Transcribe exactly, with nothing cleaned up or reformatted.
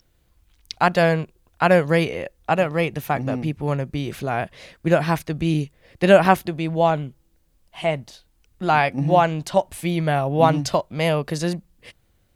I don't I don't rate it. I don't rate the fact mm. that people want to beef. Like, we don't have to be, they don't have to be one head, like mm-hmm. one top female, one mm. top male, because there's